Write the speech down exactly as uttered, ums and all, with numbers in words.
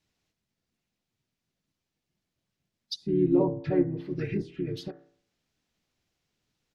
See log table for the history of